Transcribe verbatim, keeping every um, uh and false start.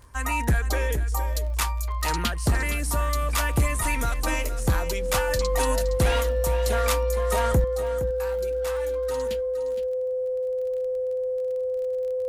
I need that bass. And my chain so I can't see my face. I be riding through the town, town, town. I be riding through the